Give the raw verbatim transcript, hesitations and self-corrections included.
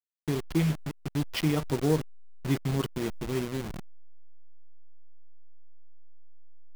perché dici a favore di morire.